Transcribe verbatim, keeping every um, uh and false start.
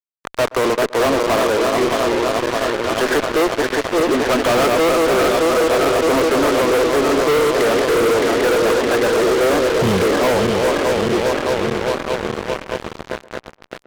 todo lo que podamos para reducir efectos. En cuanto a datos, hacemos un nombre técnico que antes de cambiar la pantalla de video, no, no, no, no, no, no.